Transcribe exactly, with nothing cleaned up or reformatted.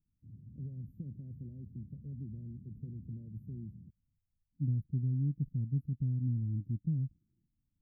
around self-isolation for everyone returning from overseas। Doctor ਦਾ ਇਹ ਇੱਕ ਸਾਬਤ ਉਤਾਰ ਨੇ ਐਲਾਨ ਕੀਤਾ